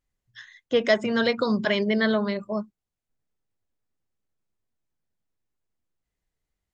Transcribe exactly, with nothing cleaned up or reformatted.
que casi no le comprenden a lo mejor.